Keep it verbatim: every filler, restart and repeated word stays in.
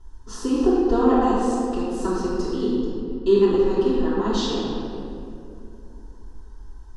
See if Dora S gets something to eat, even if I give her my share.